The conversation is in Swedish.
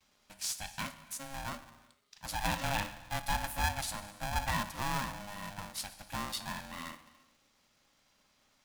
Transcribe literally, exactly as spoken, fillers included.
Extra ett, ja. Alltså eller utöver frågor som går där att ha en långsiktig plan sådär med